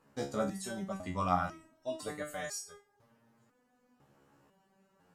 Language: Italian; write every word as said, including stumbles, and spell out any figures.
e tradizioni particolari, oltre che feste.